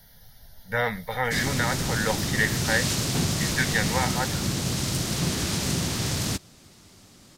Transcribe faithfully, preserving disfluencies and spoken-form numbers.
D'un brun jaunâtre lorsqu'il est frais, il devient noirâtre.